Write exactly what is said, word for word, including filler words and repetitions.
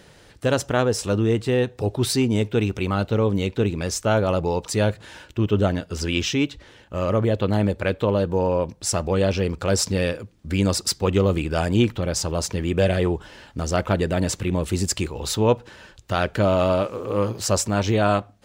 Teraz práve sledujete pokusy niektorých primátorov v niektorých mestách alebo obciach túto daň zvýšiť. Robia to najmä preto, lebo sa boja, že im klesne výnos z podielových daní, ktoré sa vlastne vyberajú na základe dane z príjmov fyzických osôb, tak sa snažia